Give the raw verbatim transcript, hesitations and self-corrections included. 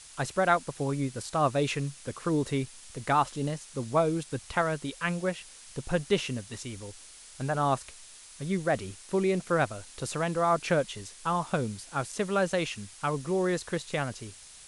I spread out before you the starvation, the cruelty, the ghastliness, the woes, the terror, the anguish, the perdition of this evil, and then ask, are you ready, fully and forever, to surrender our churches, our homes, our civilization, our glorious Christianity,